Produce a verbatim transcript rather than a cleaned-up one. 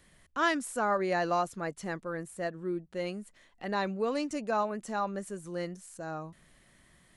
I'm sorry I lost my temper and said rude things, and I'm willing to go and tell Missus Lynde so.